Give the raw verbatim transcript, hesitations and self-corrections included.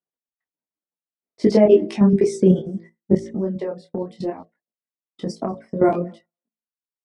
Today it can be seen with windows boarded up, just off the road.